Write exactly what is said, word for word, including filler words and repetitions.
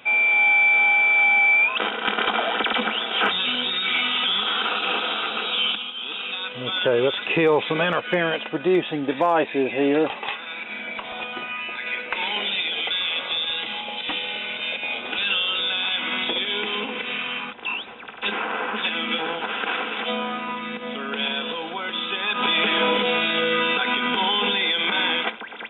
Okay, let's kill some interference producing devices here.